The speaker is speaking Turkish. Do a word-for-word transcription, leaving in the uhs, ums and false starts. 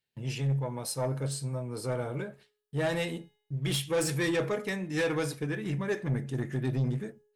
hijyenik olmaz, sağlık açısından da zararlı. Yani bir vazifeyi yaparken diğer vazifeleri ihmal etmemek gerekiyor dediğin gibi.